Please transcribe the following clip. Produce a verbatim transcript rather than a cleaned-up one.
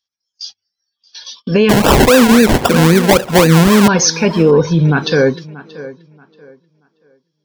"They are so used to me that they know my schedule," he muttered.